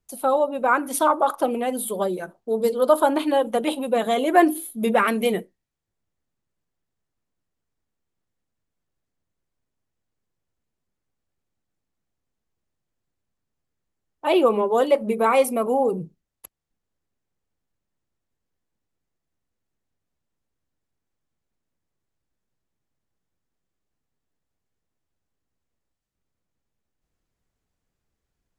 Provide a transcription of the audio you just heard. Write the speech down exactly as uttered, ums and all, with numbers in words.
فهو بيبقى عندي صعب اكتر من العيد الصغير، وبالاضافه ان احنا الذبيح بيبقى غالبا بيبقى عندنا. ايوه، ما بقول لك بيبقى عايز مجهود.